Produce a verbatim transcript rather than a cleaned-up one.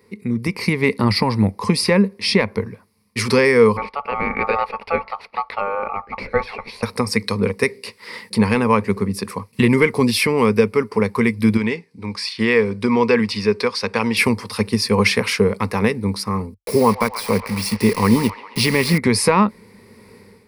nous décrivait un changement crucial chez Apple. Je voudrais euh, certains secteurs de la tech qui n'a rien à voir avec le Covid cette fois. Les nouvelles conditions d'Apple pour la collecte de données, donc ce qui est demander à l'utilisateur sa permission pour traquer ses recherches Internet, donc ça a un gros impact sur la publicité en ligne. J'imagine que ça,